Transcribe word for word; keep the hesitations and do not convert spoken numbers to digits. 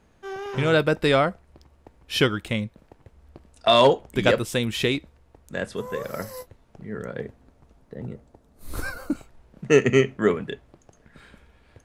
You know what I bet they are? Sugar cane. Oh, they got yep. the same shape. That's what they are. You're right. Dang it. Ruined it.